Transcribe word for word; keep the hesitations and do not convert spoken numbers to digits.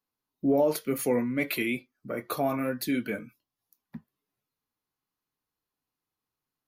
Waltz Before Mickey by Conor Dubin.